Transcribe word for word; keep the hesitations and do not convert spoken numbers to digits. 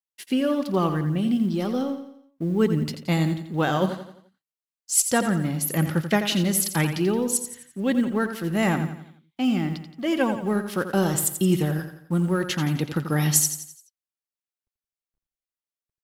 Field while remaining yellow wouldn't end well. Stubbornness and perfectionist ideals wouldn't work for them, and they don't work for us either when we're trying to progress.